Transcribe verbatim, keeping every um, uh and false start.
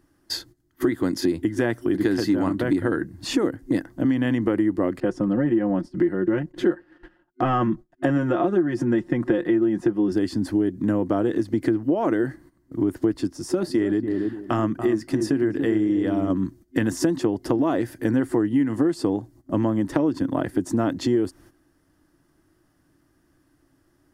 frequency. Exactly. Because you want to be heard. Sure. Yeah. I mean, anybody who broadcasts on the radio wants to be heard, right? Sure. Um, and then the other reason they think that alien civilizations would know about it is because water, with which it's associated, um, is considered a um, an essential to life and therefore universal among intelligent life. It's not geo.